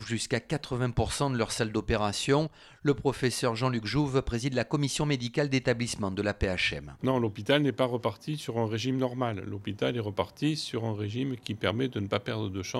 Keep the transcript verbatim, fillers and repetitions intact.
jusqu'à quatre-vingts pour cent de leur salle d'opération. Le professeur Jean-Luc Jouve préside la commission médicale d'établissement de la P H M. Non, l'hôpital n'est pas reparti sur un régime normal. L'hôpital est reparti sur un régime qui permet de ne pas perdre de chance.